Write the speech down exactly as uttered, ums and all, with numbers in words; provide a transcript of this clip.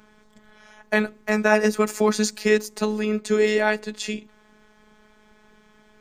And, and that is what forces kids to lean to A I to cheat.